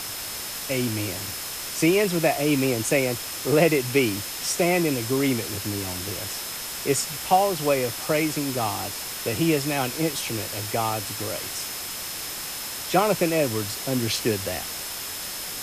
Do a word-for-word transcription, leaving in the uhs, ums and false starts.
Amen. So he ends with that amen, saying, let it be. Stand in agreement with me on this. It's Paul's way of praising God that he is now an instrument of God's grace. Jonathan Edwards understood that.